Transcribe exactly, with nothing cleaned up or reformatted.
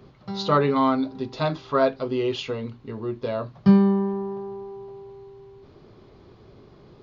starting on the tenth fret of the A string, your root there,